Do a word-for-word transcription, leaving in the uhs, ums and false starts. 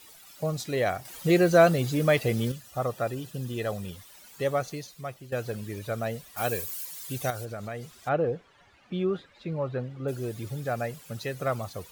खनस्लेआ नैरोजा नैजि मायथाइनि भारतारि हिन्दी रावनि देबाशिष माखीजाजों लिरजानाय आरो दिथा होजानाय आरो पियुष सिंहजों लोगो दिहुनजानाय मोनसे ड्रामा सावथुन।